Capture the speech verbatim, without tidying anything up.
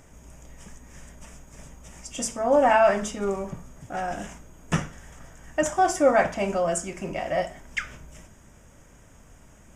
Just roll it out into uh, as close to a rectangle as you can get it.